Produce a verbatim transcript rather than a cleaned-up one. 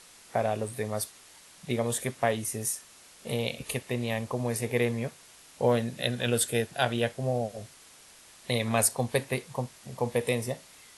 para los demás, digamos que países eh, que tenían como ese gremio o en, en, en los que había como eh, más compete- com- competencia.